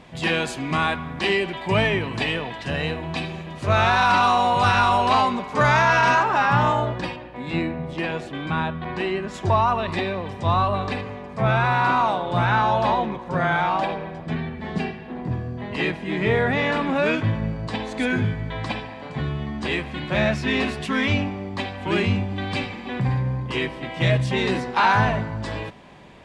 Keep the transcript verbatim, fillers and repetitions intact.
Just might be the quail he'll tell. Foul owl on the prowl. You just might be the swallow he'll follow. Foul owl on the prowl. If you hear him hoot, scoot. If you pass his tree, flee. If you catch his eye,